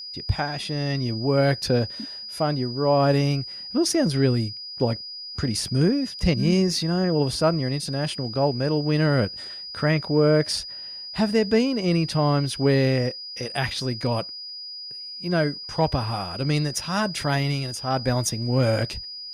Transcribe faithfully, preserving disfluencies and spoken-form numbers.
your passion, your work to fund your writing. It all sounds really like pretty smooth. Ten years, you know, all of a sudden you're an international gold medal winner at Crankworx. Have there been any times where it actually got, you know, proper hard? I mean, it's hard training and it's hard balancing work.